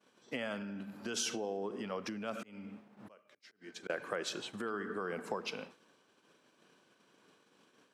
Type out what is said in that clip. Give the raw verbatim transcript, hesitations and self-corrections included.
and this will, you know, do nothing but contribute to that crisis. Very, very unfortunate.